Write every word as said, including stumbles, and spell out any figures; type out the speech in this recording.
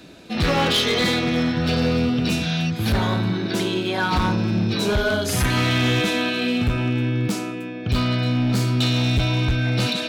From beyond the sea.